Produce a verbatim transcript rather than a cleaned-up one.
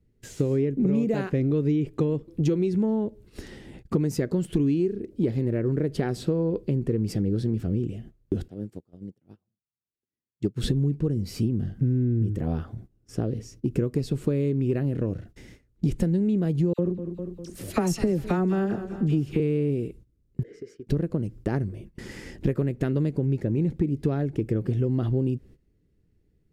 Soy el prota, Mira, tengo disco. Yo mismo comencé a construir y a generar un rechazo entre mis amigos y mi familia. Yo estaba enfocado en mi trabajo. Yo puse muy por encima mm. mi trabajo, ¿sabes? Y creo que eso fue mi gran error. Y estando en mi mayor fase de fama, dije, necesito reconectarme. Reconectándome con mi camino espiritual, que creo que es lo más bonito